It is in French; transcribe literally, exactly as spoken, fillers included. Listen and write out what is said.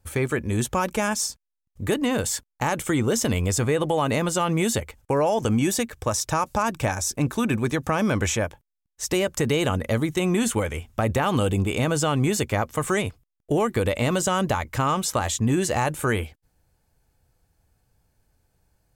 Favorite news podcasts? Good news. Ad-free listening is available on Amazon Music for all the music plus top podcasts included with your Prime membership. Stay up to date on everything newsworthy by downloading the Amazon Music app for free or go to amazon.com slash news ad free.